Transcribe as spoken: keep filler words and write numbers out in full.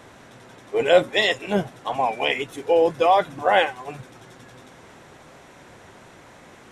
But I've been on my way to old Doc Brown.